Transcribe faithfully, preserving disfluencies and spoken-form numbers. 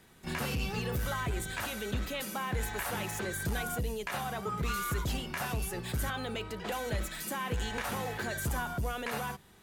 Baby, the flyers given, you can't buy this preciseness. Nicer than you thought I would be, so keep bouncing. Time to make the donuts, tired of eating cold cuts. Top ramen rock.